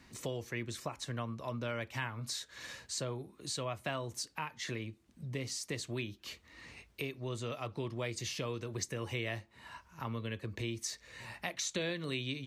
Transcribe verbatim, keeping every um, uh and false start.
fall free was flattering on, on their account. So so I felt actually this this week it was a, a good way to show that we're still here and we're going to compete. Externally, you,